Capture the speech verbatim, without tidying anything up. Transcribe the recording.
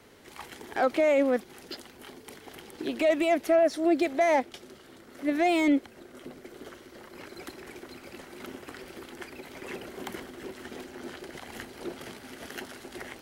Okay, well, you gotta be able to tell us when we get back to the van.